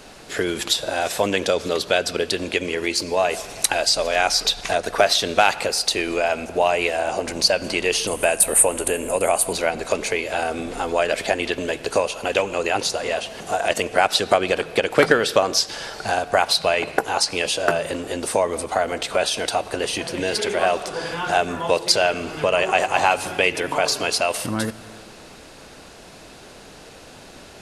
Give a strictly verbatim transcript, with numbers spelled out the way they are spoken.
approved uh, funding to open those beds, but it didn't give me a reason why. Uh, so I asked uh, the question back as to um, why uh, one hundred seventy additional beds were funded in other hospitals around the country um, and why Doctor Kenny didn't make the cut. And I don't know the answer to that yet. I, I think perhaps you'll probably get a, get a quicker response, uh, perhaps by asking it uh, in, in the form of a parliamentary question or topical issue to the Minister for Health. Um, but um, but I, I have made the request myself.